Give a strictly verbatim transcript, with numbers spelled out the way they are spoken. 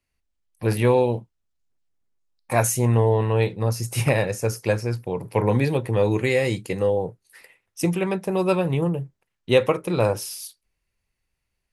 Pues yo casi no, no, no asistía a esas clases por, por lo mismo que me aburría y que no, simplemente no daba ni una. Y aparte las